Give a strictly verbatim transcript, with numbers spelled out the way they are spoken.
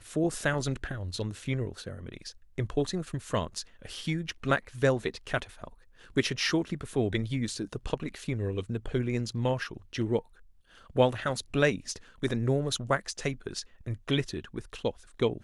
four thousand pounds on the funeral ceremonies, importing from France a huge black velvet catafalque, which had shortly before been used at the public funeral of Napoleon's Marshal Duroc, while the house blazed with enormous wax tapers and glittered with cloth of gold.